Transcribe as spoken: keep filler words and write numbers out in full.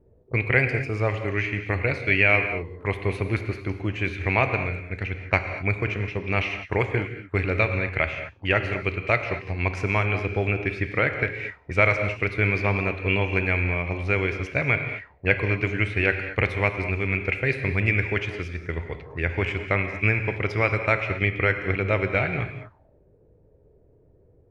Конкуренція – це завжди рушій прогресу. Я просто особисто спілкуючись з громадами, вони кажуть, так, ми хочемо, щоб наш профіль виглядав найкраще. Як зробити так, щоб там, максимально заповнити всі проекти? І зараз ми ж працюємо з вами над оновленням галузевої системи. Я коли дивлюся, як працювати з новим інтерфейсом, мені не хочеться звідти виходити. Я хочу там з ним попрацювати так, щоб мій проект виглядав ідеально.